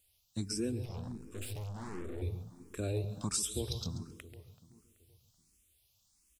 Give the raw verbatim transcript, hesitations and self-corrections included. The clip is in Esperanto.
ekzemplon por formuloj kaj por sportoj.